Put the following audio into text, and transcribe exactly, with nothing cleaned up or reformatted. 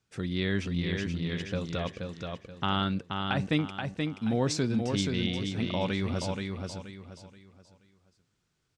for years and years and years, years built up, built up, and, and I think and I think more I think so than more T V, so than I think audio has audio has audio has